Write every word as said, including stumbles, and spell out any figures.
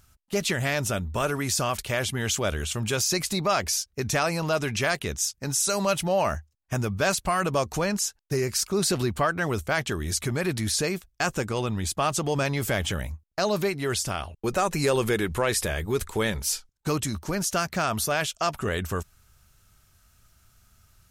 Get your hands on buttery soft cashmere sweaters from just sixty bucks, Italian leather jackets, and so much more. And the best part about Quince, they exclusively partner with factories committed to safe, ethical, and responsible manufacturing. Elevate your style without the elevated price tag with Quince. Go to quince.com slash upgrade for